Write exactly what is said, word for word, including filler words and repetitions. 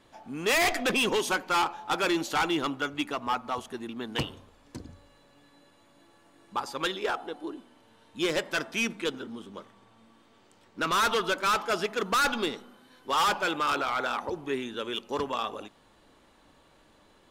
नेक नहीं हो सकता अगर इंसानी हमदर्दी का मादा उसके दिल में नहीं है। बात समझ लिया आपने पूरी? यह है तरतीब के अंदर मुज़मर। नमाज और ज़कात का जिक्र बाद में, वातल माल अला हुब्बिही ज़विल क़ुरबा वल